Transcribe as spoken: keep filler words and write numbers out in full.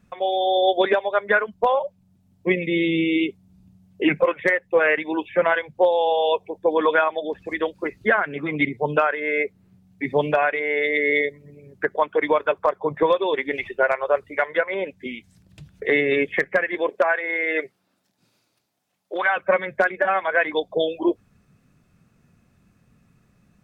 vogliamo cambiare un po', quindi il progetto è rivoluzionare un po' tutto quello che avevamo costruito in questi anni, quindi rifondare, rifondare per quanto riguarda il parco giocatori, quindi ci saranno tanti cambiamenti e cercare di portare un'altra mentalità magari con, con un gruppo